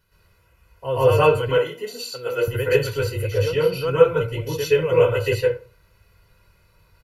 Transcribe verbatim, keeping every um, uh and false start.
Els Alps marítims, en les diferents classificacions, no han mantingut sempre la mateixa